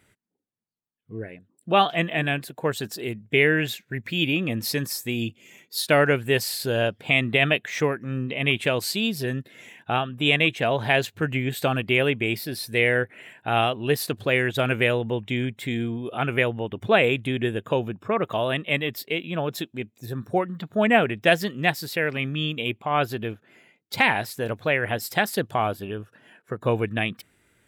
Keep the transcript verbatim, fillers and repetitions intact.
Right. Well, and, and of course, it's it bears repeating. And since the start of this uh, pandemic-shortened N H L season, um, the N H L has produced on a daily basis their uh, list of players unavailable due to unavailable to play due to the COVID protocol. And and it's it, you know it's it's important to point out it doesn't necessarily mean a positive test that a player has tested positive for COVID nineteen.